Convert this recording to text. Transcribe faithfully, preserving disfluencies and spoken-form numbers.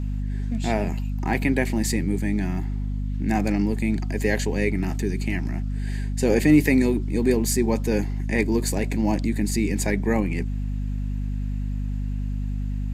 Uh, I can definitely see it moving uh, now that I'm looking at the actual egg and not through the camera. So if anything, you'll, you'll be able to see what the egg looks like and what you can see inside growing it.